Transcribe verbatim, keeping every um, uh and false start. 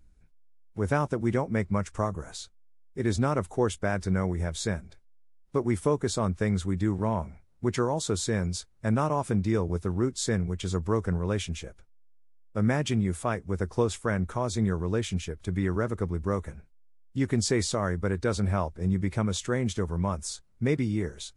Without that we don't make much progress. It is not of course bad to know we have sinned. But we focus on things we do wrong, which are also sins, and not often deal with the root sin, which is a broken relationship. Imagine you fight with a close friend, causing your relationship to be irrevocably broken. You can say sorry, but it doesn't help, and you become estranged over months, maybe years.